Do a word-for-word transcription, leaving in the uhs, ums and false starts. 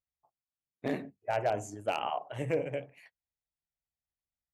假想洗澡。